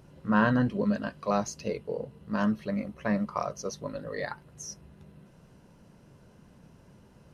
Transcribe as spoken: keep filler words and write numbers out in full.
Man and woman at glass table, man flinging playing cards as woman reacts.